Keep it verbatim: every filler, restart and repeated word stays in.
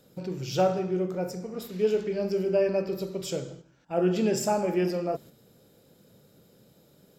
W żadnej biurokracji, po prostu bierze pieniądze, wydaje na to, co potrzeba. A rodziny same wiedzą na